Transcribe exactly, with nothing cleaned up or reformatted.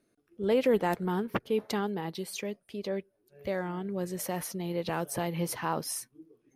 Later that month, Cape Town magistrate Peter Theron was assassinated outside his house.